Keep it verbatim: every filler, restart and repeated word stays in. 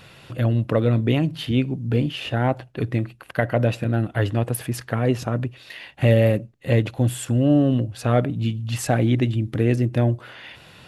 É um programa bem antigo, bem chato. Eu tenho que ficar cadastrando as notas fiscais, sabe? É, é de consumo, sabe? De, de saída de empresa. Então.